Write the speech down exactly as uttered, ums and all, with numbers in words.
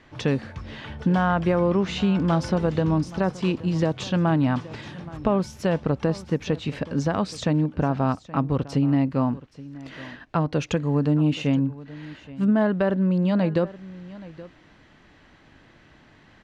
Czech. Na Białorusi masowe demonstracje i zatrzymania. W Polsce protesty przeciw zaostrzeniu prawa aborcyjnego. A oto szczegóły doniesień. W Melbourne minionej doby